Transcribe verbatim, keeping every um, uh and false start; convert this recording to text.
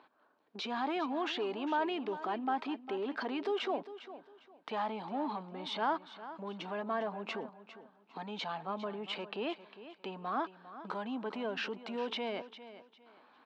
જ્યારે હું શેરીમાની દુકાનમાંથી તેલ ખરીદું છું ત્યારે હું હંમેશા મૂંઝવણમાં રહું છું. મને જાણવા મળ્યું છે કે તેમાં ઘણી બધી અશુદ્ધિઓ છે.